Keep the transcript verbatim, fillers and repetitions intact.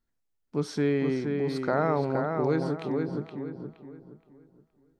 você, você buscar uma coisa que,